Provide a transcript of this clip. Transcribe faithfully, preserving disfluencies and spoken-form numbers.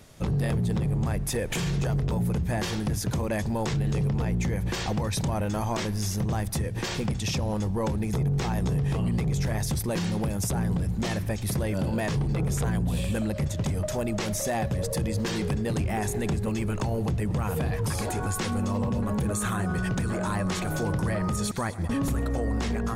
The damage a nigga might tip. Drop a boat for the passion, it's a Kodak moment, a nigga might drift. I work smarter, not harder, this is a life tip. Can't get your show on the road, niggas need a pilot. You niggas trash, so slaving away on silent. Matter of fact, you slave no matter who niggas sign with. Let me look at your deal, twenty-one Savage. To these Milli Vanilli ass niggas don't even own what they rhyme. I can take this living all alone, I'm Phyllis Hyman. Billie Eilish got four Grammys, it's frightening. It's like old nigga, I'm